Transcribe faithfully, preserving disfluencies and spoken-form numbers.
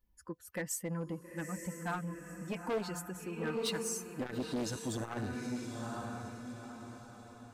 biskupské synody ve Vatikánu. Děkuji, že jste si udělali čas. Já děkuji za pozvání.